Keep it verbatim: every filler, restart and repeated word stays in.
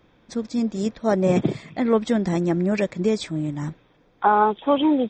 促进地拖呢，哎，罗不中他伢没有这肯定穷人啦。啊，促进的